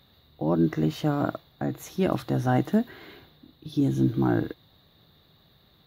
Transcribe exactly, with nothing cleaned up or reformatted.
ordentlicher als hier auf der Seite. Hier sind mal